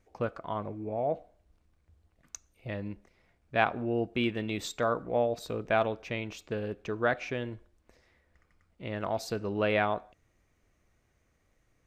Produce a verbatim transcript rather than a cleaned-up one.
click on a wall, and that will be the new start wall, so that'll change the direction and also the layout.